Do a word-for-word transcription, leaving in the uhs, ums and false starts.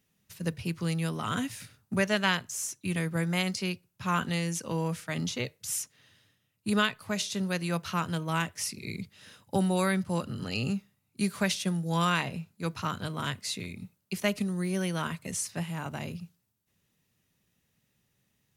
for the people in your life, whether that's, you know, romantic partners or friendships. You might question whether your partner likes you, or more importantly, you question why your partner likes you, if they can really like us for how they